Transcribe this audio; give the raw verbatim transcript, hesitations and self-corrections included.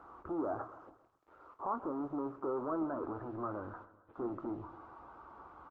P S Hawkins may stay one night with his mother, J G.